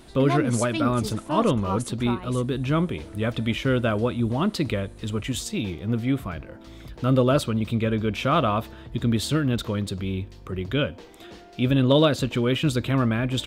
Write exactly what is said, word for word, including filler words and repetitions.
exposure and white balance in auto mode to be a little bit jumpy. You have to be sure that what you want to get is what you see in the viewfinder. Nonetheless, when you can get a good shot off, you can be certain it's going to be pretty good. Even in low light situations, the camera manages